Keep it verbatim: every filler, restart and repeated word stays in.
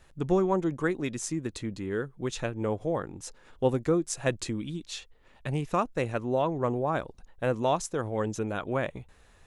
The boy wondered greatly to see the two deer, which had no horns, while the goats had two each, and he thought they had long run wild, and had lost their horns in that way.